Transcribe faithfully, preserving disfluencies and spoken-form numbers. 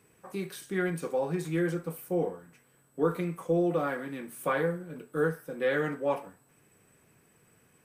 the experience of all his years at the forge, working cold iron in fire and earth and air and water.